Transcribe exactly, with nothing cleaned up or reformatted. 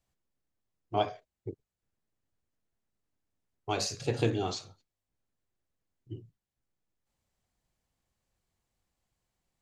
Ouais, ouais, c'est très très bien ça.